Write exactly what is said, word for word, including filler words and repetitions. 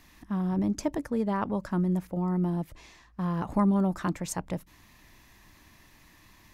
Um, and typically that will come in the form of uh, hormonal contraceptive